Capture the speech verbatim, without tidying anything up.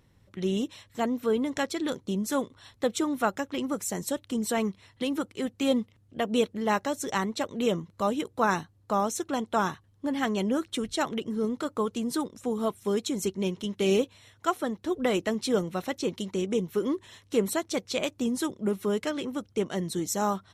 lý gắn với nâng cao chất lượng tín dụng, tập trung vào các lĩnh vực sản xuất kinh doanh, lĩnh vực ưu tiên, đặc biệt là các dự án trọng điểm có hiệu quả, có sức lan tỏa. Ngân hàng Nhà nước chú trọng định hướng cơ cấu tín dụng phù hợp với chuyển dịch nền kinh tế, góp phần thúc đẩy tăng trưởng và phát triển kinh tế bền vững, kiểm soát chặt chẽ tín dụng đối với các lĩnh vực tiềm ẩn rủi ro,